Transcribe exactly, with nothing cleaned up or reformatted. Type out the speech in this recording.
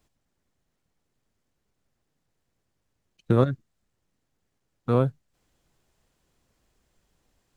C'est vrai, c'est vrai.